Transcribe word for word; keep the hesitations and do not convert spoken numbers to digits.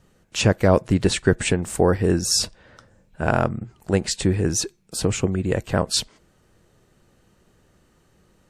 check out the description for his um, links to his social media accounts.